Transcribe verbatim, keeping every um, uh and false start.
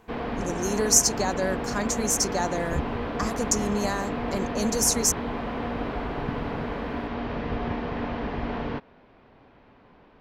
the leaders together, countries together, academia and industry.